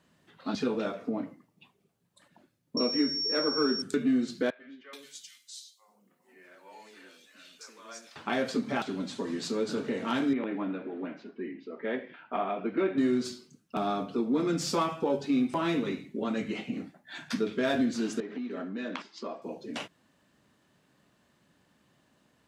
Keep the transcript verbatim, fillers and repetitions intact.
until that point. Well, if you've ever heard good news, bad news jokes, I have some pastor ones for you, so it's okay. I'm the only one that will wince at these, okay? Uh, the good news, uh, the women's softball team finally won a game. The bad news is they beat our men's softball team.